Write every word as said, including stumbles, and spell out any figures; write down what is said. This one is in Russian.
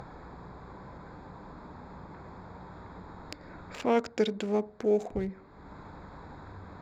фактор два похуй